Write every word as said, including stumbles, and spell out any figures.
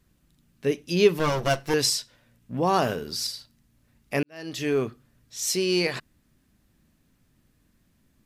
the evil that this was, and then to see